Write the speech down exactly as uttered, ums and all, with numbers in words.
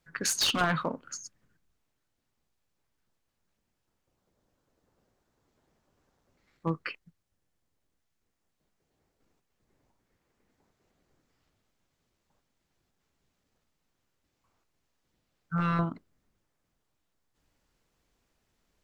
ركزتش معايا خالص. اوكي. آه.